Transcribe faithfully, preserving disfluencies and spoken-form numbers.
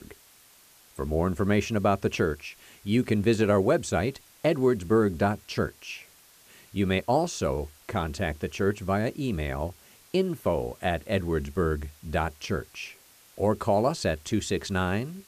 For more information about the church, you can visit our website, edwardsburg dot church. You may also contact the church via email, info at edwardsburg dot church, or call us at two six nine,